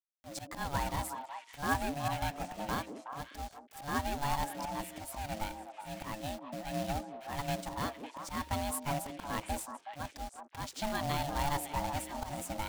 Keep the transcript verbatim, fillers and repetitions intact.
Zika virus ಫ್ಲಾವಿ ವೈರಾಣುಗಳಿಂದ ಮತ್ತು ಫ್ಲಾವಿ ವೈರಸ್ನಿಂದ ಸೇರಿದೆ. ಹೀಗಾಗಿ ಇವುಗಳು ಕಳಪೆ ಜ್ವರ, ಜಾಪನೀಸ್ ಎನ್ಸೆಫಲೈಟಿಸ್ ಮತ್ತು ಪಶ್ಚಿಮ ನೈಲ್ ವೈರಸ್ಗಳಿಗೆ ಸಂಬಂಧಿಸಿದೆ.